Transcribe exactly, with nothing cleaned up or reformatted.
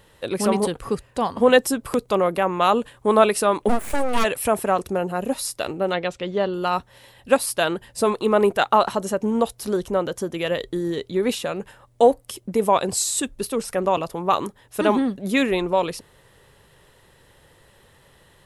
Liksom, hon är typ sjutton. Hon är typ sjutton år gammal. Hon har liksom, och hon sjunger framförallt med den här rösten. Den här ganska gälla rösten som man inte hade sett något liknande tidigare i Eurovision. Och det var en superstor skandal att hon vann. För mm-hmm. de, juryn var liksom